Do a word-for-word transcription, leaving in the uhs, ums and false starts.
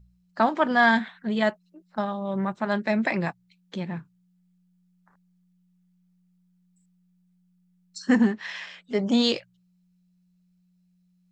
Kamu pernah lihat eh, makanan pempek nggak? Kira. Jadi